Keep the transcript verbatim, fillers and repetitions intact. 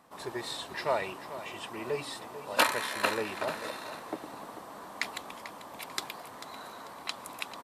to this tray, which is released by pressing the lever.